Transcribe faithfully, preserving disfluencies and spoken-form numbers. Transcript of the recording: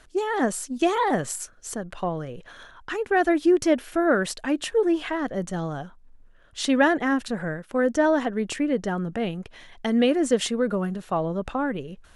Yes, yes, said Polly. I'd rather you did first. I truly had, Adela. She ran after her, for Adela had retreated down the bank and made as if she were going to follow the party.